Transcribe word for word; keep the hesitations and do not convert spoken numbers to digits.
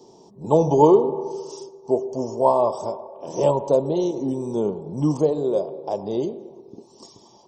nombreux pour pouvoir réentamer une nouvelle année.